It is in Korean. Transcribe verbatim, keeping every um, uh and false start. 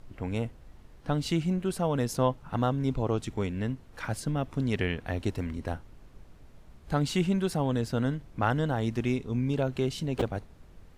통해 당시 힌두 사원에서 암암리 벌어지고 있는 가슴 아픈 일을 알게 됩니다. 당시 힌두 사원에서는 많은 아이들이 은밀하게 신에게 바쳐